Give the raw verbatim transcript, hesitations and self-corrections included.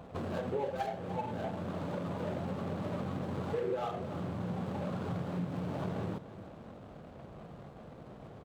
and go back on that. There we go.